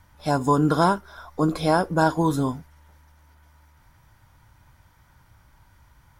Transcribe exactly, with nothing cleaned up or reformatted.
Herr Vondra und Herr Barroso.